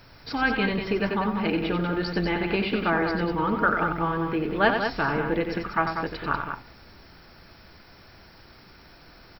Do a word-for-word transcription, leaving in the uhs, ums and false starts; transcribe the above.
Log in and see the home page. You'll notice the navigation bar is no longer up on the left side, but it's across the top.